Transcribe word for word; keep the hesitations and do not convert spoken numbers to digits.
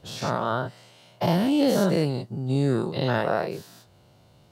Try anything new in my life.